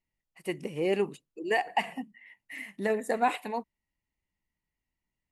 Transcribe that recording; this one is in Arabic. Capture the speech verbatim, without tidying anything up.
هتديها له؟ مش لأ. لو سمحت ممكن